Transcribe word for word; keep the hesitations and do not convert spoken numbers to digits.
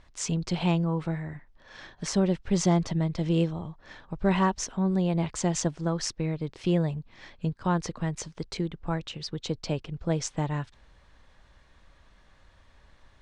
seemed to hang over her, a sort of presentiment of evil, or perhaps only an excess of low-spirited feeling in consequence of the two departures which had taken place that afternoon.